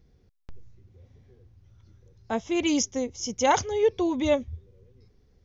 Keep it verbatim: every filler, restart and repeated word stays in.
аферисты в сетях на ютубе